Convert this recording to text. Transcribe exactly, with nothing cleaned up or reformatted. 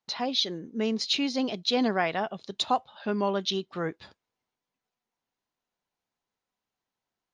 Notation means choosing a generator of the top homology group.